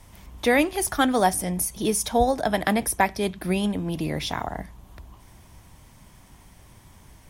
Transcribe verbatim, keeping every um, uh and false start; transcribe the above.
During his convalescence, he is told of an unexpected green meteor shower.